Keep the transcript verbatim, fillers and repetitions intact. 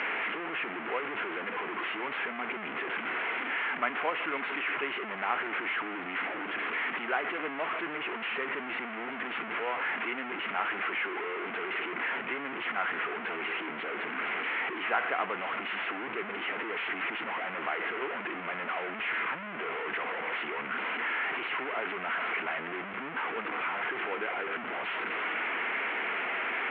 historische Gebäude für seine Produktionsfirma gemietet. Mein Vorstellungsgespräch in der Nachhilfeschule lief gut. Die Leiterin mochte mich und stellte mich den Jugendlichen vor, denen ich Nachhilfeunterricht geben, denen ich Nachhilfeunterricht geben sollte. Ich sagte aber noch nicht zu, denn ich hatte ja schließlich noch eine weitere und in meinen Augen spannendere Joboption. Ich fuhr also nach Kleinlinden und parkte vor der Alten Post.